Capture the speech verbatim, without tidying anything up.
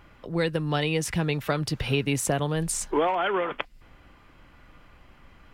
where the money is coming from to pay these settlements? Well, I wrote a